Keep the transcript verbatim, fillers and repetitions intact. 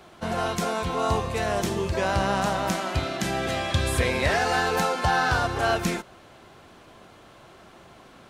Pra qualquer lugar, sem ela não dá pra viver.